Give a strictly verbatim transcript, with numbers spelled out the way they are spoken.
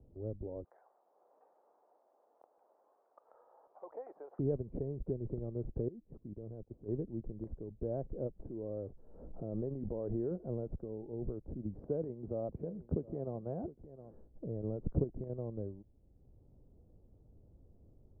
weblog. Okay, since we haven't changed anything on this page, we don't have to save it. We can just go back up to our uh, menu bar here, and let's go over to the settings option. Click in on that, and let's click in on the